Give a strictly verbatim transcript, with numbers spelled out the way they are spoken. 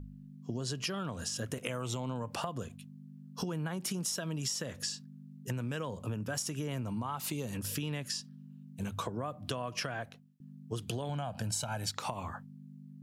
who was a journalist at the Arizona Republic, who in nineteen seventy-six, in the middle of investigating the mafia in Phoenix in a corrupt dog track, was blown up inside his car.